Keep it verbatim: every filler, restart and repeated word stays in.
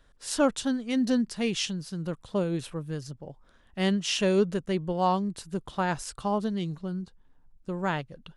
Certain indentations in their clothes were visible, and showed that they belonged to the class called in England the ragged.